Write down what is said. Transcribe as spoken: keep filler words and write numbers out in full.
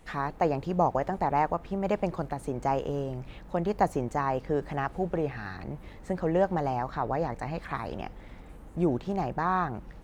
คะแต่อย่างที่บอกไว้ตั้งแต่แรกว่าพี่ไม่ได้เป็นคนตัดสินใจเองคนที่ตัดสินใจคือคณะผู้บริหารซึ่งเขาเลือกมาแล้วค่ะว่าอยากจะให้ใครเนี่ยอยู่ที่ไหนบ้าง